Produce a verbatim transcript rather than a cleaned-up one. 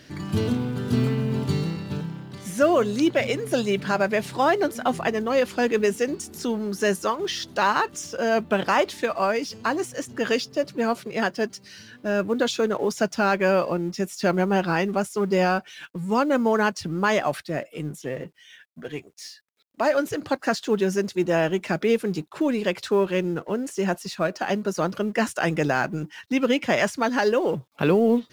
So, liebe Inselliebhaber, wir freuen uns auf eine neue Folge. Wir sind zum Saisonstart äh, bereit für euch. Alles ist gerichtet. Wir hoffen, ihr hattet äh, wunderschöne Ostertage. Und jetzt hören wir mal rein, was so der Wonnemonat Mai auf der Insel bringt. Bei uns im Podcaststudio sind wieder Rika Beven, die Co-Direktorin, und sie hat sich heute einen besonderen Gast eingeladen. Liebe Rika, erstmal hallo. Hallo.